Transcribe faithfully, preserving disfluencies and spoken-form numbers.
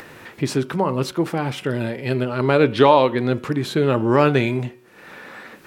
He says, come on, let's go faster. And, I, and I'm at a jog, and then pretty soon I'm running.